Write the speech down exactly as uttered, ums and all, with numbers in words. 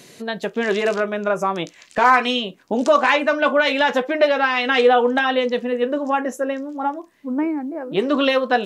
అని చెప్పిండు వీరబ్రహ్మేంద్ర స్వామి. కానీ ఇంకో కాగితంలో కూడా ఇలా చెప్పిండు కదా ఆయన, ఇలా ఉండాలి అని చెప్పింది ఎందుకు పాటిస్తలేము మనము? ఉన్నాయండి, ఎందుకు లేవు తల్లి?